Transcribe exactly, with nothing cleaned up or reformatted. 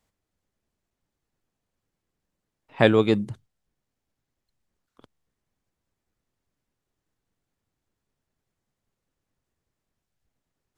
حلو جدا.